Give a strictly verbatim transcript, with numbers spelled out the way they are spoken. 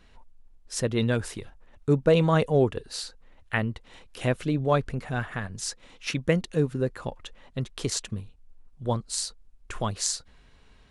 said Enothea. "Obey my orders." And, carefully wiping her hands, she bent over the cot and kissed me, once, twice.